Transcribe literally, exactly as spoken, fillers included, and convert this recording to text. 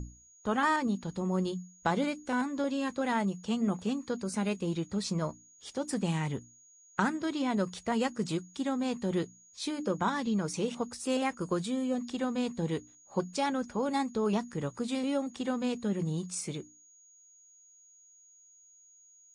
トラーニと共に、バルレッタ・アンドリア・トラーニ県の県都とされている都市の一つである。アンドリアの北約 じゅっキロメートル、州都バーリの西北西約 ごじゅうよんキロメートル、ホッチャーの東南東約 ろくじゅうよんキロメートルに位置する。